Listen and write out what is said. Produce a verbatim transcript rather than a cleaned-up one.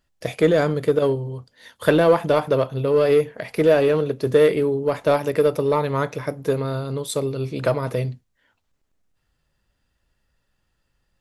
تحكي لي يا عم كده و... وخليها واحدة واحدة بقى، اللي هو ايه، احكي لي ايام الابتدائي، وواحدة واحدة كده طلعني معاك لحد ما نوصل للجامعة تاني.